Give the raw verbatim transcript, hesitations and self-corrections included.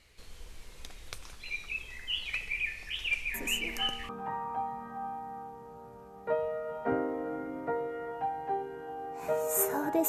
谢谢。そうです